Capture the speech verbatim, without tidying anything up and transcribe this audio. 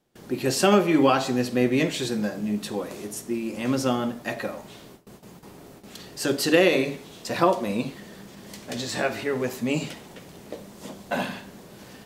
because some of you watching this may be interested in that new toy. It's the Amazon Echo. So today, to help me, I just have here with me